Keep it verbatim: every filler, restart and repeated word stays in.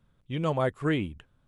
You know my creed.